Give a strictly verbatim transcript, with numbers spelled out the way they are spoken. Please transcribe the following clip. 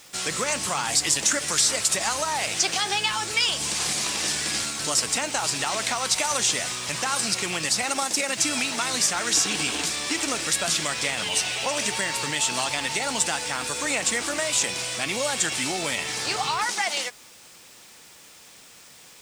The grand prize is a trip for six to L A to come hang out with me. Plus a ten thousand dollar college scholarship. And thousands can win this Hannah Montana two Meet Miley Cyrus C D. You can look for specially marked Danimals, or with your parents' permission, log on to Danimals dot com for free entry information. Many will enter, few will win. You are ready to